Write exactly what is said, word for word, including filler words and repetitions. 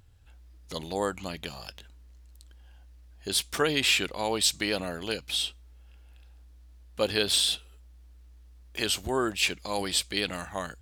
the Lord my God. His praise should always be on our lips, but his, his word should always be in our heart.